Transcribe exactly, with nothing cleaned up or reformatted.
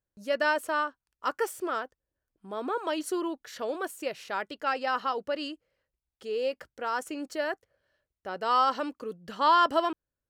यदा सा अकस्मात् मम मैसूरुक्षौमस्य शाटिकायाः उपरि केक् प्रासिञ्चत् तदाहं क्रुद्धा अभवम्।